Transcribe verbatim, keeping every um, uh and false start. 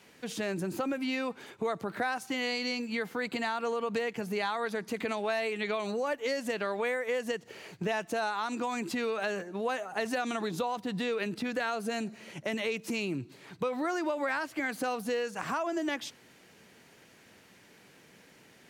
And some of you who are procrastinating, you're freaking out a little bit because the hours are ticking away and you're going, what is it or where is it that uh, I'm going to, uh, what is it I'm going to resolve to do in two thousand eighteen? But really what we're asking ourselves is, how in the next